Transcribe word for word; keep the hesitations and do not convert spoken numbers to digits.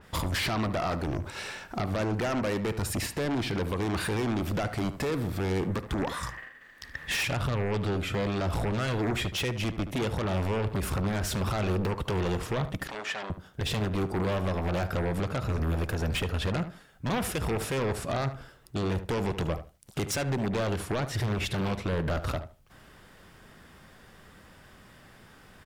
שם דאגנו, אבל גם בהיבט הסיסטמי של איברים אחרים נבדק היטב ובטוח. שחר רודריג שואל, לאחרונה הראו שצ'אט ג'י פי טי יכול לעבור את מבחני ההסמכה לדוקטור לרפואה, תקראו שם לשם הדיוק הוא לא עבר אבל היה קרוב לכך, אז אני מביא כזה המשך השאלה. מה הופך רופא או רופאה לטוב או טובה? כיצד לימודי הרפואה צריכים להשתנות לדעתך?